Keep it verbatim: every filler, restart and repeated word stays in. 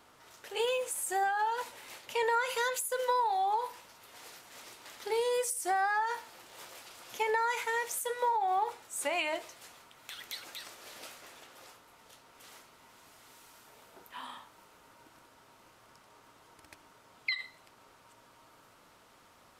Please, sir, can I have some more? Please, sir, can I have some more? Say it.